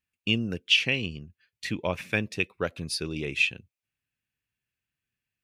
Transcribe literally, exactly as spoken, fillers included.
in the chain to authentic reconciliation.